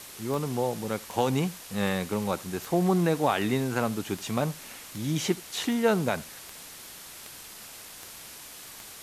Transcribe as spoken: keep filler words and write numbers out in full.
이거는 뭐 뭐랄 건의 예, 그런 것 같은데 소문 내고 알리는 사람도 좋지만 이십칠 년간